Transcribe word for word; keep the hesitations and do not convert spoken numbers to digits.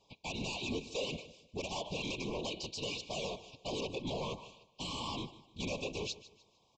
And that, you would think, would help him maybe relate to today's player a little bit more. Um, you know, that there's